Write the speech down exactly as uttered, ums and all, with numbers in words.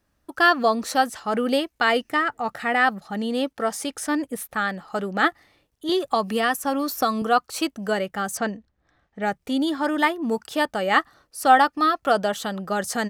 साओका वंशजहरूले पाइका अखाडा भनिने प्रशिक्षण स्थानहरूमा यी अभ्यासहरू संरक्षित गरेका छन् र तिनीहरूलाई मुख्यतया सडकमा प्रदर्शन गर्छन्।